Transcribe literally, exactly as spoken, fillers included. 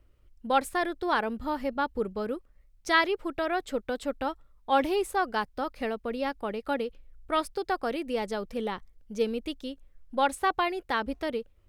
ବର୍ଷାଋତୁ ଆରମ୍ଭ ହେବା ପୂର୍ବରୁ ଚାରି ଫୁଟର ଛୋଟ ଛୋଟ ଅଢ଼େଇଶ ଗାତ ଖେଳପଡ଼ିଆ କଡ଼େ କଡ଼େ ପ୍ରସ୍ତୁତ କରି ଦିଆଯାଉଥିଲା, ଯେମିତିକି ବର୍ଷାପାଣି ତା ଭିତରେ